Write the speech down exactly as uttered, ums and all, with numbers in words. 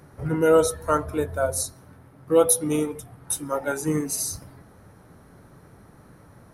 Numerous prank letters brought mail to magazines.